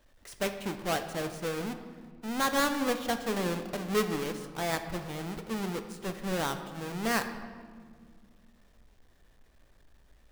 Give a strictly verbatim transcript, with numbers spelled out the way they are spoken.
Expect you quite so soon. Madame Le Chatelaine oblivious, I apprehend, in the midst of her afternoon nap.